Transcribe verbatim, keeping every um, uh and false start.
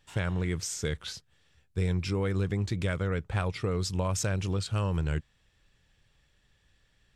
family of six. They enjoy living together at Paltrow's Los Angeles home and are